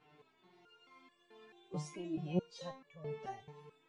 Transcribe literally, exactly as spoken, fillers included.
उसके लिए छठ होता है।